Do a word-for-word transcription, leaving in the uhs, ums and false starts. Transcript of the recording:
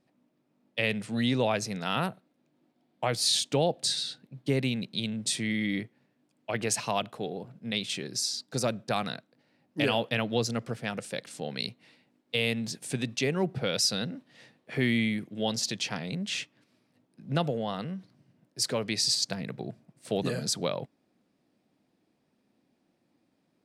and realizing that, I've stopped getting into, I guess, hardcore niches because I'd done it and, yeah. and it wasn't a profound effect for me. And for the general person who wants to change, number one, it's got to be sustainable for them yeah. as well.